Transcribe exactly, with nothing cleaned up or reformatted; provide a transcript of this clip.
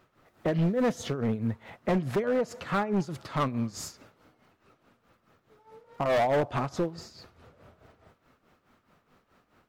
and ministering and various kinds of tongues. Are all apostles?